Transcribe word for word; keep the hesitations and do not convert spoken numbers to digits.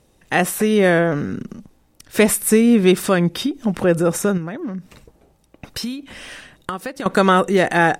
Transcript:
assez euh, festive et funky, on pourrait dire ça de même. Puis, en fait, ils ont commencé, à,